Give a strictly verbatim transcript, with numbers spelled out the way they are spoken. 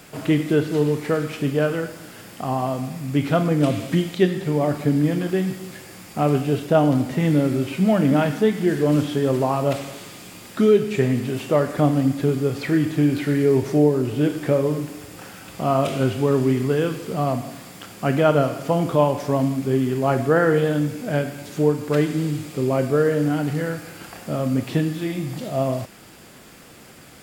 keep this little church together, uh, becoming a beacon to our community. I was just telling Tina this morning, I think you're going to see a lot of good changes start coming to the three two three oh four zip code uh, as where we live. Um, I got a phone call from the librarian at Fort Brayton, the librarian out here, uh, McKinsey. Uh,